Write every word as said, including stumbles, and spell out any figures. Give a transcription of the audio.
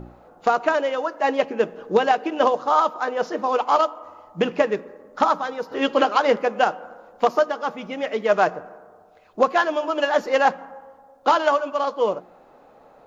فكان يود أن يكذب، ولكنه خاف أن يصفه العرب بالكذب، خاف أن يطلق عليه الكذاب، فصدق في جميع إجاباته. وكان من ضمن الأسئلة قال له الإمبراطور: